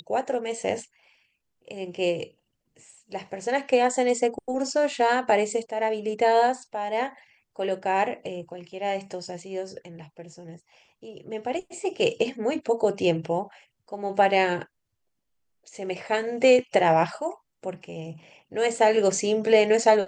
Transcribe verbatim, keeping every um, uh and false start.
cuatro meses en que s- las personas que hacen ese curso ya parece estar habilitadas para colocar eh, cualquiera de estos ácidos en las personas. Y me parece que es muy poco tiempo como para semejante trabajo, porque no es algo simple, no es algo